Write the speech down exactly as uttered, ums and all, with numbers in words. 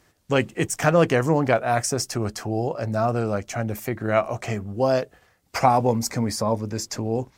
like, it's kind of like everyone got access to a tool and now they're like trying to figure out, okay, what problems can we solve with this tool?